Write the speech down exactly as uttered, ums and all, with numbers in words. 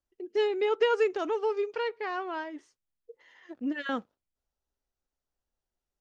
Então, meu Deus, então não vou vir pra cá mais. Não.